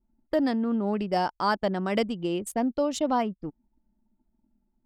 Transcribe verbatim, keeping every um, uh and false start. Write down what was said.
ಆತನನ್ನು ನೋಡಿದ ಆತನ ಮಡದಿಗೆ ಸಂತೋಷವಾಯಿತು.